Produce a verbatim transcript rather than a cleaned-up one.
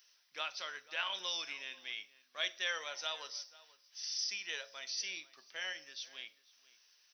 God started downloading in me right there as I was seated at my seat preparing this week.